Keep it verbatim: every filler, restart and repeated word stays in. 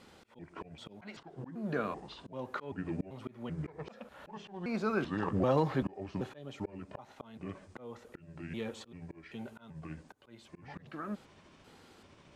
console, and it's got windows. Well, could be the ones with windows. What are some of these others? Well, we've got the famous Riley Pathfinder, both in the uh, saloon version and the, the police version.